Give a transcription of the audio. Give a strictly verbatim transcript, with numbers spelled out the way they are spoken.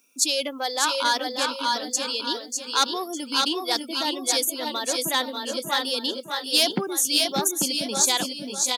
చేయడం వల్ల ఆరోగ్యానికి మంచిది అని అపోహలు వీడి రక్తదానం చేసిన మరో ప్రాణం నిలపాలి అని ఏపూరు శ్రీనివాస్ పిలుపునిచ్చారు.